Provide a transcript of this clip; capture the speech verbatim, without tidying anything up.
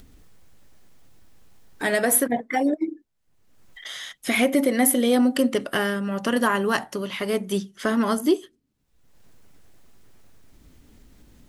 انا بس بتكلم في حتة الناس اللي هي ممكن تبقى معترضة على الوقت والحاجات دي، فاهمة قصدي؟